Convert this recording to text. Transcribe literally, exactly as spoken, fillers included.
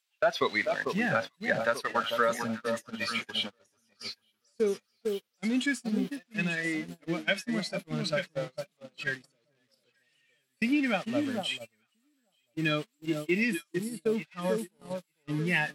That's what we learned. Yeah, that's, yeah, yeah, that's what works for us in, in some of these traditions. So, so I'm interested in, and I, well, I have some more stuff I want to talk about charity. Thinking about leverage, you know, it is it's so powerful, and yet